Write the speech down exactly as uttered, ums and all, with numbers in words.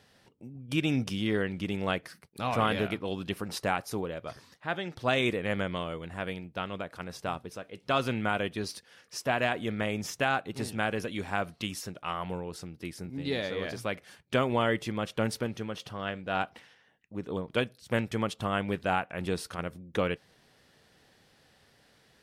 getting gear and getting like oh, trying yeah. to get all the different stats or whatever. Having played an M M O and having done all that kind of stuff, it's like it doesn't matter. Just stat out your main stat. It just mm. matters that you have decent armor or some decent things. Yeah, so yeah. it's just like don't worry too much. Don't spend too much time that with. Well, don't spend too much time with that and just kind of go to.